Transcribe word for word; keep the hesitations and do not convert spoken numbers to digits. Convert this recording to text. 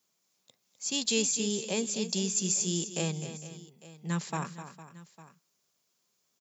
C J C, N C D C C, and NAFA.